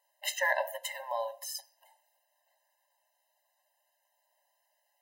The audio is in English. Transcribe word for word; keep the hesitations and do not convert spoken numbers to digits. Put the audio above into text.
Mixture of the two modes.